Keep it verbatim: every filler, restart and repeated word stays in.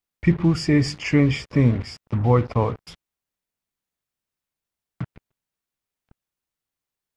People say strange things, the boy thought.